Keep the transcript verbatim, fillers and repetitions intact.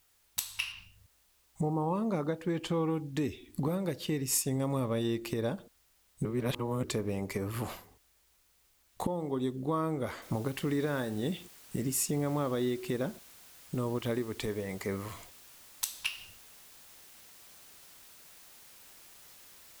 Mu mawanga agatwetoolodde ggwanga ki erisingamu abayeekera lubira lw'omutebenkevu? Congo ly'eggwanga mu gatuliraanye erisingamu abayeekera n'obutali butebenkevu.